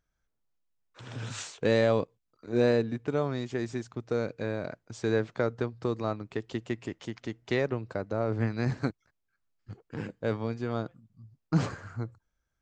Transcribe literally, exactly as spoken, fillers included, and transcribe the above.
É, é, literalmente, aí você escuta, é, você deve ficar o tempo todo lá no que, que, que, que, que, que quer um cadáver, né? É bom demais.